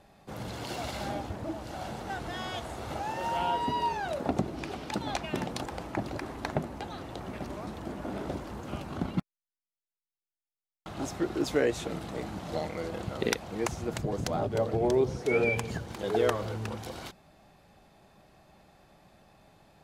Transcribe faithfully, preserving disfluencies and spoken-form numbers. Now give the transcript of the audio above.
It's very short. Take long minute. No? Yeah. This is the fourth lap. Yeah, Boris, uh, yeah, they're on the fourth lap.